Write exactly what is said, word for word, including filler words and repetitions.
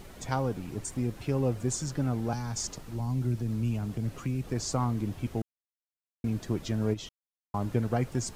mentality. It's the appeal of this is going to last longer than me. I'm going to create this song and people listening to it generation. I'm going to write this